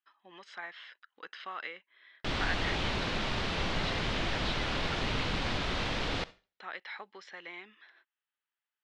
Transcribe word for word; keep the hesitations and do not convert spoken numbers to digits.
ومسعف وإطفائي بعد طاقة حب وسلام